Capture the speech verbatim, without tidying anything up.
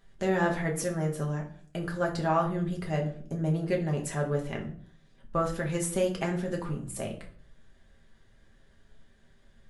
Thereof heard Sir Launcelot, and collected all whom he could, and many good knights held with him, both for his sake and for the Queen's sake.